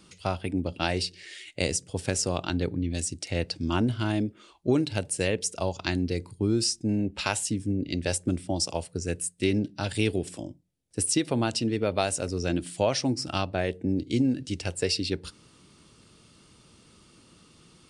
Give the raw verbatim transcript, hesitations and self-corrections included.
deutschsprachigen Bereich. Er ist Professor an der Universität Mannheim und hat selbst auch einen der größten passiven Investmentfonds aufgesetzt, den Arero-Fonds. Das Ziel von Martin Weber war es also, seine Forschungsarbeiten in die tatsächliche